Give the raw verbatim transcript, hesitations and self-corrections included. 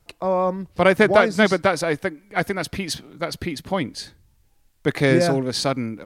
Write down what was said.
Um, but I think that, no, but that's I think I think that's Pete's that's Pete's point, because yeah. all of a sudden